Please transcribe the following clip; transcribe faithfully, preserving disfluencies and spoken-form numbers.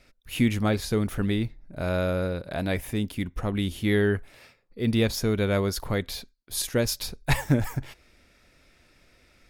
huge milestone for me. Uh, and I think you'd probably hear in the episode that I was quite stressed